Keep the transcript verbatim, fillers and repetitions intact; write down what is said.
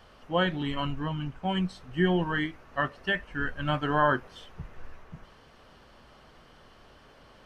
widely on Roman coins, jewelry, architecture, and other arts.